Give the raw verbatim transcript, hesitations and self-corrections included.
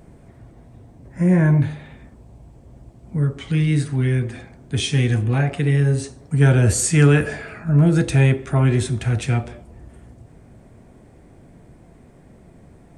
And we're pleased with the shade of black it is. We gotta seal it, remove the tape, probably do some touch up.